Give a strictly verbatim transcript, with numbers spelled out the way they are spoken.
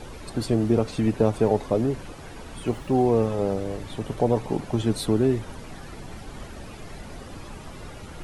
parce que c'est une belle activité à faire entre amis, surtout, euh, surtout pendant le cou- coucher de soleil.